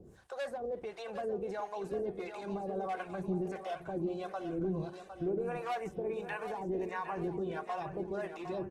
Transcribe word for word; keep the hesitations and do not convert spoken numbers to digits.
तो गाइस हमने पेटीएम पर लेके जाऊंगा, उसी में पेटीएम वाला बटन पर सीधे से टैप कर दिया, यहाँ पर लोडिंग होगा। लोडिंग करने के बाद इस तरह की इंटरफेस आ जाएगा। यहाँ पर देखो, यहाँ पर आपको पूरा डिटेल